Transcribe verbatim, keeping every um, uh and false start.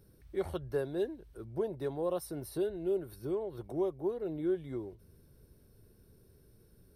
Ixeddamen wwin-d imuras-nsen n unebdu deg waggur n yulyu.